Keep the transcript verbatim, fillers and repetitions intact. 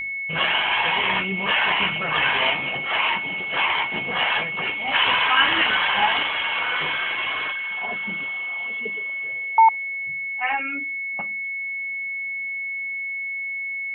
Kasi mo kasi ba? Um